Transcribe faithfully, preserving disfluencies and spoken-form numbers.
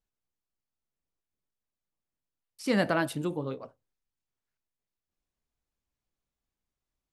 现在当然全中国都有了。